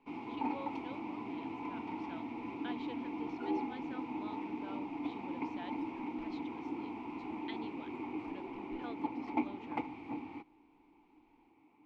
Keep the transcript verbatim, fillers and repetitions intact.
She wove no romance about herself. I should have dismissed myself long ago, she would have said, tempestuously, to anyone who could have compelled the disclosure.